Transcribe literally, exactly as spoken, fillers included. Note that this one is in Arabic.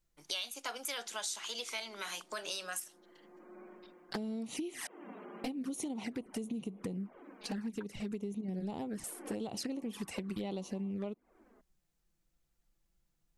يعني انت، طب انت لو ترشحي لي فيلم هيكون ايه مثلا؟ آه في فيلم، بصي انا بحب ديزني جدا، مش عارفه انت بتحبي ديزني ولا لا، بس لا شكلك مش بتحبيه علشان برضه